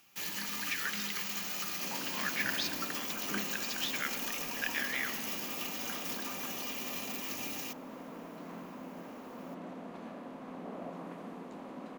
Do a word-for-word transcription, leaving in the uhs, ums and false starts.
Majority of all archers and common protesters traveling in the area.